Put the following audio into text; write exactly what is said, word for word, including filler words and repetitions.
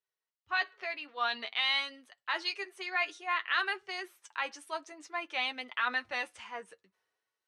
Part thirty-one, and as you can see right here, Amethyst, I just logged into my game and Amethyst has